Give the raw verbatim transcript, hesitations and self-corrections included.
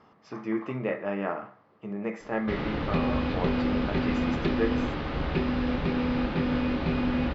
So do you think that uh, yeah, in the next time maybe uh, for J uh J C students